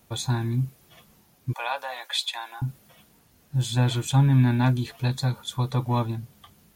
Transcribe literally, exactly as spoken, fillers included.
włosami, blada jak ściana, z zarzuconym na nagich plecach złotogłowiem.